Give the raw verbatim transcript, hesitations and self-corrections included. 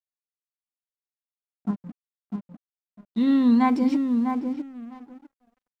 嗯嗯嗯，那真是